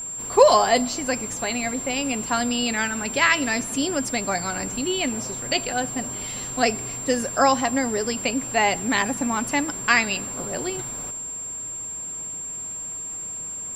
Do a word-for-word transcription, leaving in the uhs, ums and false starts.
cool. And she's like explaining everything and telling me, you know, and I'm like, yeah, you know, I've seen what's been going on on T V and this is ridiculous. And like, does Earl Hebner really think that Madison wants him? I mean, really?